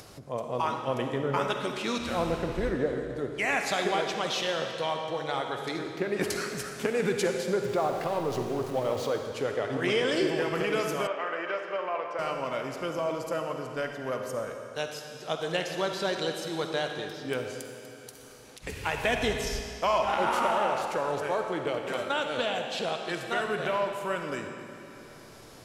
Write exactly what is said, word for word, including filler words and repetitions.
Uh, on, on, on the internet? On the computer. On the computer, yeah. Yes, I watch my share of dog pornography. Kenny, Kenny the Jet Smith dot com is a worthwhile site to check out. He really? Yeah, but he doesn't spend, Ernie, he doesn't spend a lot of time on that. He spends all his time on this next website. That's uh, the next website. Let's see what that is. Yes. I bet it's... Oh, ah, oh Charles, Charles Barkley dot com. It's not bad, Chuck. It's, it's very dog friendly.